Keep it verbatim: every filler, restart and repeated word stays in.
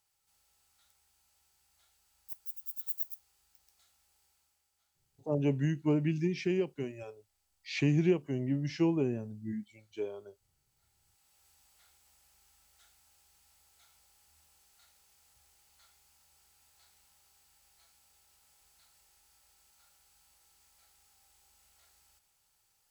Bence büyük böyle bildiğin şey yapıyorsun yani. Şehir yapıyorsun gibi bir şey oluyor yani büyütünce yani.